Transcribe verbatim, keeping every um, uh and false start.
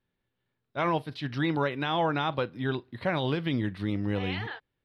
I don't know if it's your dream right now or not, but you're you're kind of living your dream, really. Yeah.